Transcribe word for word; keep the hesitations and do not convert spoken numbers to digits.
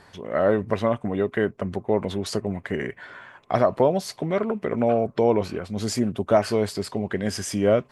Hay personas como yo que tampoco nos gusta como que, o sea, podemos comerlo, pero no todos los días. No sé si en tu caso esto es como que necesidad